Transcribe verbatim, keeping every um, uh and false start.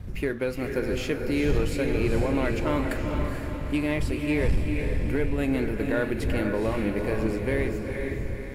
pure bismuth as it's shipped to you. They'll send you either one large hunk. You can actually hear it dribbling into the garbage can below me because it's very